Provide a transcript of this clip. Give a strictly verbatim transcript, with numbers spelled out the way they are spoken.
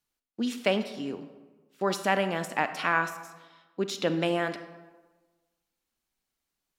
We thank you for setting us at tasks which demand